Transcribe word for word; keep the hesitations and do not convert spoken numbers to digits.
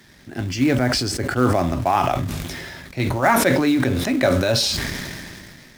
and g of x is the curve on the bottom. Okay, graphically, you can think of this